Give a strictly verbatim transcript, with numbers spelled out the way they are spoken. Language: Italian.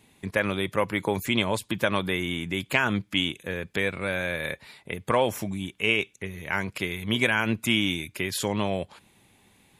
all'interno dei propri confini ospitano dei, dei campi eh, per eh, profughi e eh, anche migranti che sono